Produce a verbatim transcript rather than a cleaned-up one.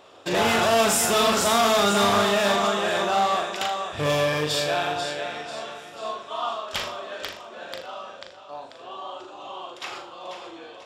استخوانای